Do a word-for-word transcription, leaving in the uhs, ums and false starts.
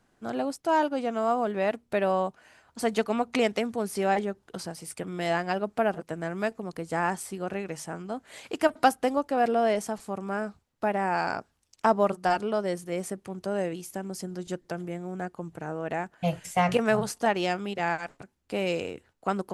no le gustó algo, ya no va a volver, pero, o sea, yo como cliente impulsiva, yo, o sea, si es que me dan algo para retenerme, como que ya sigo regresando y capaz tengo que verlo de esa forma para abordarlo desde ese punto de vista, no siendo yo también una compradora que me Exacto. gustaría mirar que cuando